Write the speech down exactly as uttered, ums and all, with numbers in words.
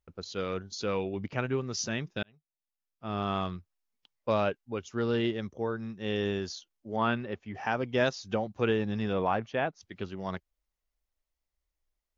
episode. So we'll be kind of doing the same thing. Um, but what's really important is, one, if you have a guest, don't put it in any of the live chats because we want to